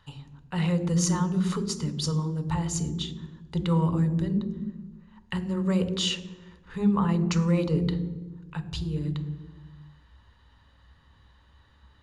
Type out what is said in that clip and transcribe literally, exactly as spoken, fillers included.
I heard the sound of footsteps along the passage. The door opened, and the wretch whom I dreaded appeared.